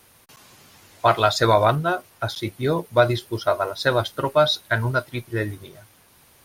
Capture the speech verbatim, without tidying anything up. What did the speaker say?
Per la seva banda, Escipió va disposar de les seves tropes en una triple línia.